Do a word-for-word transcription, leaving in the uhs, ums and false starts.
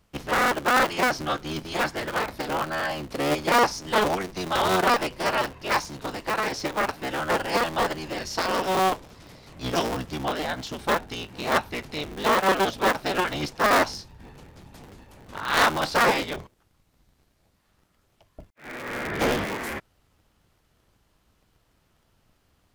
Quizás varias noticias del Barcelona, entre ellas la última hora de cara al clásico, de cara a ese Barcelona-Real Madrid del sábado, y lo último de Ansu Fati, que hace temblar a los barcelonistas. ¡Vamos a ello!